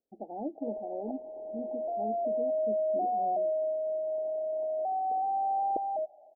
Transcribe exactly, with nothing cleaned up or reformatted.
breiten Raum dieses heutige Christi ein.